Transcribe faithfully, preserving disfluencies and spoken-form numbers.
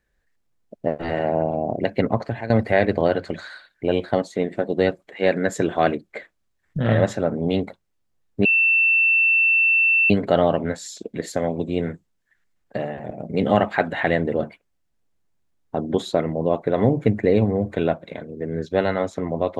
آه لكن أكتر حاجة متهيألي اتغيرت في الخ- خلال الخمس سنين اللي فاتوا ديت هي الناس اللي حواليك. يعني امم. مثلا مين مين كان أقرب ناس لسه موجودين؟ آه مين أقرب حد حاليا دلوقتي؟ هتبص على الموضوع كده ممكن تلاقيهم، ممكن لأ. يعني بالنسبة لي أنا مثلا الموضوع